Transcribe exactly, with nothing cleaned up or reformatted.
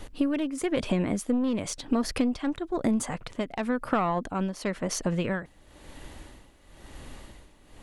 he would exhibit him as the meanest, most contemptible insect that ever crawled on the surface of the earth.